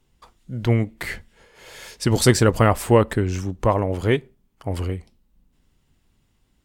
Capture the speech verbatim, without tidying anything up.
Donc, c'est pour ça que c'est la première fois que je vous parle en vrai. En vrai.